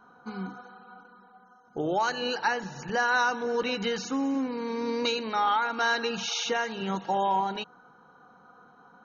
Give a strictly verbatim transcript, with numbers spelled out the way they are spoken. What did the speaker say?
والأزلام رجس من عمل الشيطان